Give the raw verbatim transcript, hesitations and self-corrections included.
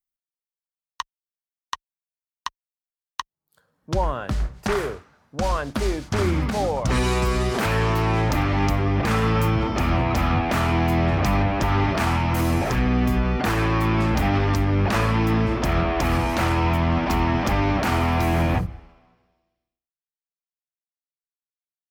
One, two, one, two, three, four.